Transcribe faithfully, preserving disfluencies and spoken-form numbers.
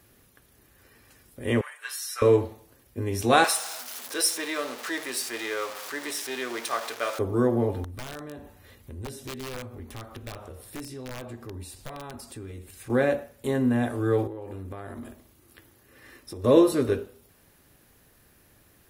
But anyway, this so in these last, this video and the previous video, previous video we talked about the real world environment. In this video, we talked about the physiological response to a threat in that real world environment. So those are the